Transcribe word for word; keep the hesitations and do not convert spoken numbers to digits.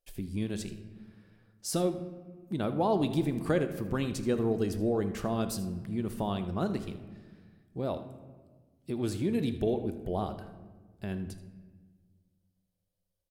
for unity. So, you know, while we give him credit for bringing together all these warring tribes and unifying them under him, well, it was unity bought with blood. And